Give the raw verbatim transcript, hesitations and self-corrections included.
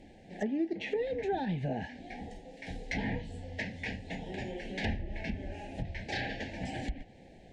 Are you the train driver?